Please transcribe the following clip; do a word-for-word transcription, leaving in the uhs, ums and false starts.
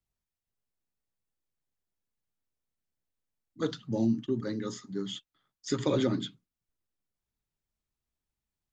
Vai tudo bom, tudo bem, graças a Deus. Você fala de onde?